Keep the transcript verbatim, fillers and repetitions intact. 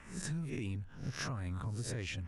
This have been a trying conversation.